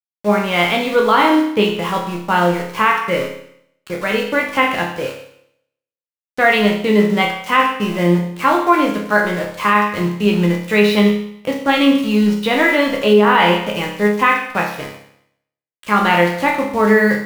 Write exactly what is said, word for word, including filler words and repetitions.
California, and you rely on the state to help you file your taxes. Get ready for a tech update. Starting as soon as next tax season, California's Department of Tax and Fee Administration is planning to use generative A I to answer tax questions. CalMatters tech reporter